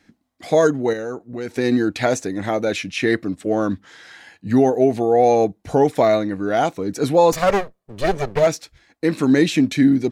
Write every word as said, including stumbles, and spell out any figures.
hardware within your testing and how that should shape and form your overall profiling of your athletes, as well as how to give the best information to the